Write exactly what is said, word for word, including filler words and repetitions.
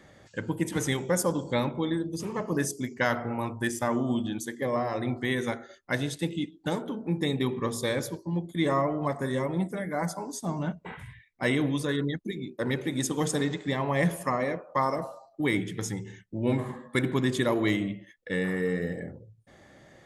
É porque, tipo assim, o pessoal do campo, ele, você não vai poder explicar como manter saúde, não sei o que lá, limpeza. A gente tem que tanto entender o processo, como criar o material e entregar a solução, né? Aí eu uso aí a minha preguiça. A minha preguiça, eu gostaria de criar uma air fryer para whey. Tipo assim, o homem, para ele poder tirar o whey, é,